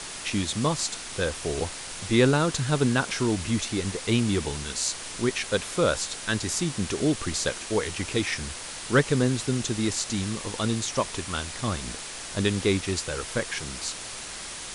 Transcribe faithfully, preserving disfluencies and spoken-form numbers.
Shoes must, therefore, be allowed to have a natural beauty and amiableness, which, at first, antecedent to all precept or education, recommends them to the esteem of uninstructed mankind, and engages their affections.